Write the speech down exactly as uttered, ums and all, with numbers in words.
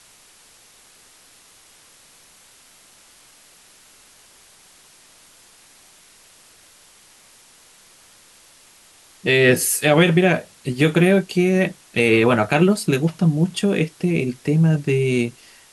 Es, a ver, mira, yo creo que, eh, bueno, a Carlos le gusta mucho este, el tema de